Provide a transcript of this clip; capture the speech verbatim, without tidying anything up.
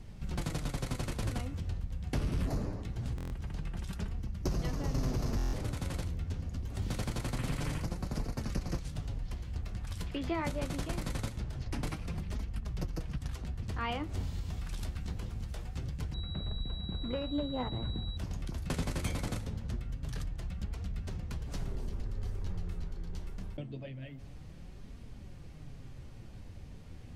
Nein. Ja, dann. पीछे आ गया ठीक है आया ब्लेड लेके आ रहा है कर दो भाई भाई